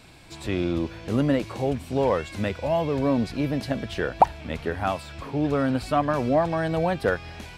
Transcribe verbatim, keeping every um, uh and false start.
to eliminate cold floors, to make all the rooms even temperature, make your house cooler in the summer, warmer in the winter,